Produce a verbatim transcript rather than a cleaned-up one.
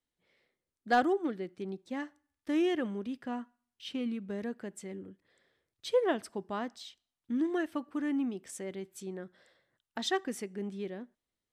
Dar omul de tenichea tăie rămurica și eliberă cățelul. Ceilalți copaci nu mai făcură nimic să-i rețină, așa că se gândiră